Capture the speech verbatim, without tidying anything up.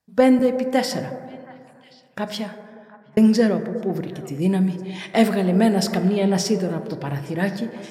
πέντε επί τέσσερα. Κάποια, δεν ξέρω από πού βρήκε τη δύναμη, έβγαλε με ένα σκαμνί ένα σίδερο από το παραθυράκι